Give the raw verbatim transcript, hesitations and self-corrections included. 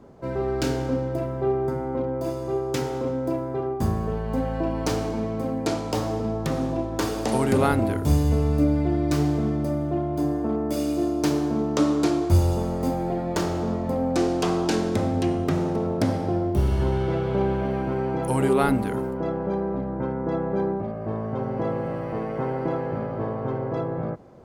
Oriolander. Oriolander.